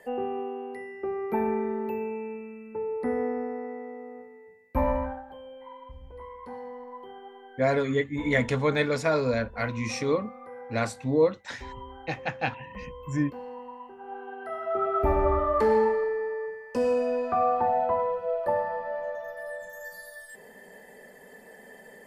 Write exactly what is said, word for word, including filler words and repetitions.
Claro, y, y hay que ponerlos a dudar. ¿Are you sure? Last word. Sí.